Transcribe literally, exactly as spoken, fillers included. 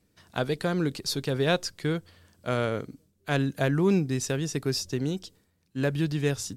avec quand même le, ce caveat que, euh, à, à l'aune des services écosystémiques, la biodiversité